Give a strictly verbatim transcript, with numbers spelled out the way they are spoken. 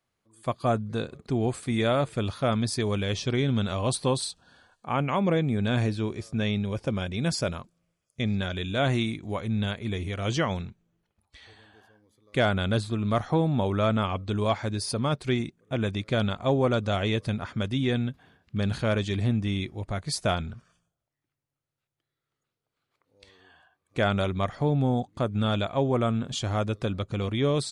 فقد توفي في الخامس والعشرين من أغسطس عن عمر يناهز اثنين وثمانين سنة. إنا لله وإنا إليه راجعون. كان نجد المرحوم مولانا عبد الواحد السماتري الذي كان أول داعية أحمدي من خارج الهند وباكستان. كان المرحوم قد نال أولا شهادة البكالوريوس